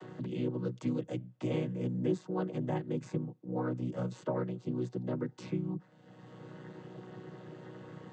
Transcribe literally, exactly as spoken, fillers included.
be able to do it again in this one, and that makes him worthy of starting. He was the number two